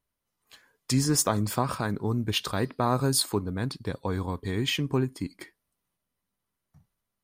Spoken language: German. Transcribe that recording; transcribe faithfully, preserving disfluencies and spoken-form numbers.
Dies ist einfach ein unbestreitbares Fundament der europäischen Politik.